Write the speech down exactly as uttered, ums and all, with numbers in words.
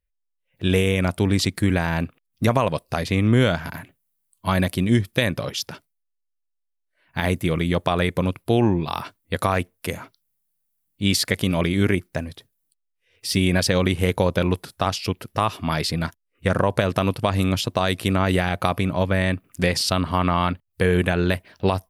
Leena tulisi kylään ja valvottaisiin myöhään, ainakin yhteentoista. Äiti oli jopa leiponut pullaa ja kaikkea. Iskäkin oli yrittänyt. Siinä se oli hekotellut tassut tahmaisina ja ropeltanut vahingossa taikinaa jääkaapin oveen, vessan hanaan, pöydälle, lattialle